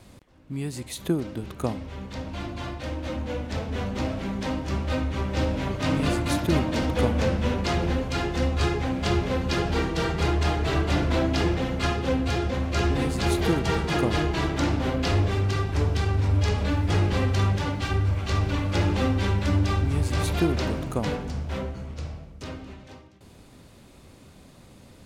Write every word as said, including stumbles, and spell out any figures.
music store دوت كوم music store دوت كوم music store دوت كوم music store دوت كوم